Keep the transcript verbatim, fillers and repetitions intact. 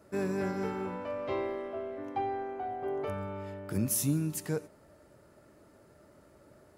Când simt că